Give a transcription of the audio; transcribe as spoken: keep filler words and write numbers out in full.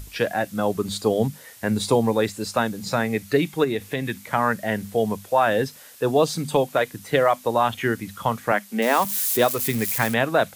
at Melbourne Storm, and the Storm released a statement saying it deeply offended current and former players. There was some talk they could tear up the last year of his contract now. The other thing that came out of that